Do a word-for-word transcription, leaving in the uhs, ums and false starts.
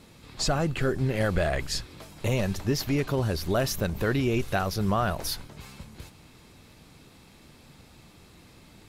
side curtain airbags, and this vehicle has less than thirty-eight thousand miles.